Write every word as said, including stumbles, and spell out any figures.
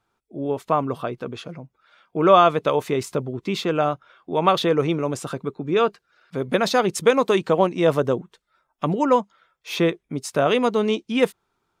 הוא אף פעם לא חי איתה בשלום. הוא לא אהב את האופי ההסתברותי שלה, הוא אמר שאלוהים לא משחק בקוביות, ובין השאר הצבן אותו עיקרון אי הוודאות. אמרו לו שמצטערים אדוני, אי